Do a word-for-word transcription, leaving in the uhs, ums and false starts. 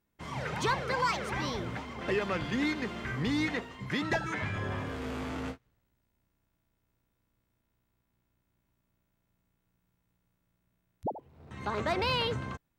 Jump to light speed. I am a lean, mean Vindaloo. Fine by me.